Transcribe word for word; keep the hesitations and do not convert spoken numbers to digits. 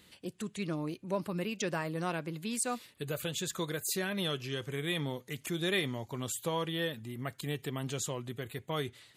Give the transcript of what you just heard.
e tutti noi. Buon pomeriggio da Eleonora Belviso e da Francesco Graziani. Oggi apriremo e chiuderemo con storie di macchinette mangiasoldi, perché poi